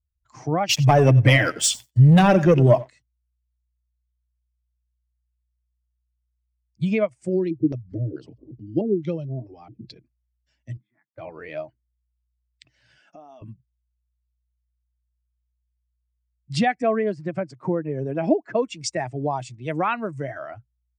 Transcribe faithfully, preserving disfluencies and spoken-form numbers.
crushed by the Bears. Not a good look. You gave up forty to the Bears. What is going on in Washington? And Jack Del Rio. Um, Jack Del Rio is the defensive coordinator there. The whole coaching staff of Washington. You have Ron Rivera,